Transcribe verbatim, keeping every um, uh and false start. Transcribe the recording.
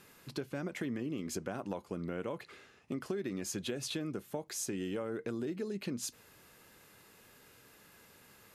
defamatory meanings about Lachlan Murdoch, including a suggestion the Fox C E O illegally conspired